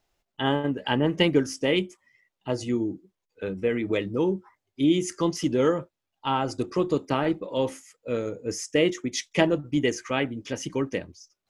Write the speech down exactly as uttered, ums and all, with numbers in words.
And an entangled state, as you uh, very well know, is considered as the prototype of uh, a state which cannot be described in classical terms.